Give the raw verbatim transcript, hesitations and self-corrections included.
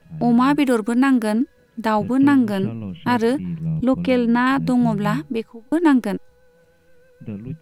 अमा बेदरबो नांगोन, दाउबो नांगोन आरो लकेल ना दङब्ला बेखौबो नांगोन।